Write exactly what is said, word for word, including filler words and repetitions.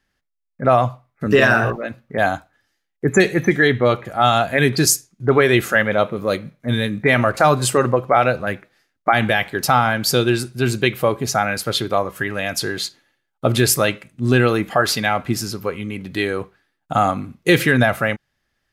at all from Dan yeah. Orban. Yeah. It's a it's a great book. Uh, and it just the way they frame it up of like, and then Dan Martell just wrote a book about it, like buying back your time. So there's there's a big focus on it, especially with all the freelancers, of just like literally parsing out pieces of what you need to do um, if you're in that frame.